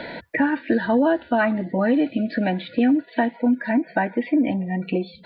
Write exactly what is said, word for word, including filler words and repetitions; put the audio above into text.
Castle Howard war ein Gebäude, dem zum Entstehungszeitpunkt kein zweites in England glich.